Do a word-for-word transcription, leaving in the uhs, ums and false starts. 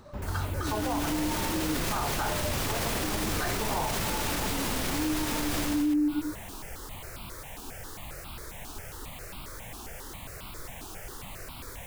เขาบอกมันเปล่าค่ะไหลก็ออก